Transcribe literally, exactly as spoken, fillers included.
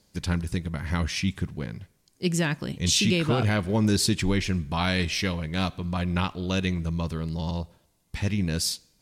the time to think about how she could win. Exactly. And she, she gave could up. have won this situation by showing up and by not letting the mother-in-law pettiness